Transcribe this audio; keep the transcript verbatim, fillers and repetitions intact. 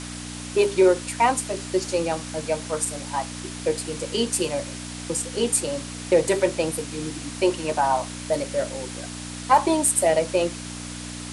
if you're transitioning young, a young person at thirteen to eighteen or close to eighteen, there are different things that you need to be thinking about than if they're older. That being said, I think